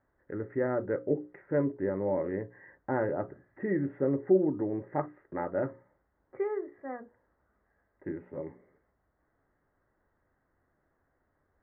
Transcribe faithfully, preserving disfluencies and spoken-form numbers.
eller fjärde och femte januari, är att tusen fordon fastnade. Tusen? Tusen.